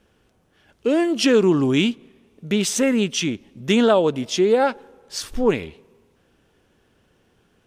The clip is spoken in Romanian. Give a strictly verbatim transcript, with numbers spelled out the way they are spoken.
Îngerului bisericii din Laodiceea spune: